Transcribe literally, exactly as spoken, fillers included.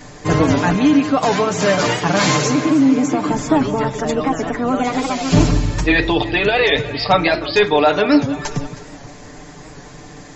Amerika ovozi radio sohasida axborot kommunikatsiya texnologiyalari. To'xtanglar, biz ham gapirsak bo'ladimi?